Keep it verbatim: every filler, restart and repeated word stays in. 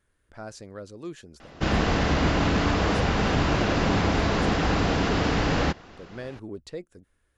Passing resolutions, though. But men who would take the